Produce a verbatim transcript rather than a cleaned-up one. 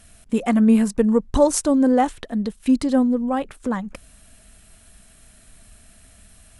The enemy has been repulsed on the left and defeated on the right flank.